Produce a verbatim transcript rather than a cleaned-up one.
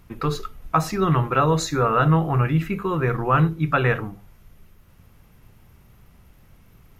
ha sido nombrado ciudadano honorífico de Ruan y Palermo.